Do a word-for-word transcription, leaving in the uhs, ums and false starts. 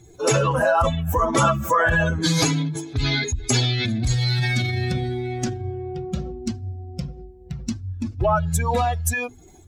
Little help from my friends. What do I do?